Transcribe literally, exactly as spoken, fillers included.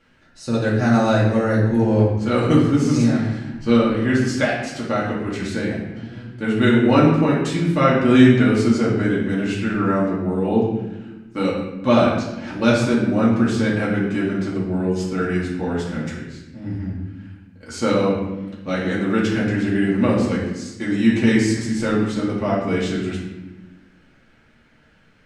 So they're kind of like, all right, cool. So this is yeah. so here's the stats to back up what you're saying. There's been one point two five billion doses have been administered around the world, the, but less than one percent have been given to the world's thirtieth poorest countries. Mm-hmm. So, like, and the rich countries are getting the most. Like, in the U K, sixty-seven percent of the population,